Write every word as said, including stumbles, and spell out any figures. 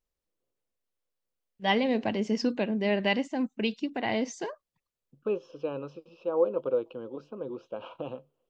Dale, me parece súper. ¿De verdad eres tan friki para esto? Pues, o sea, no sé si sea bueno, pero de que me gusta, me gusta.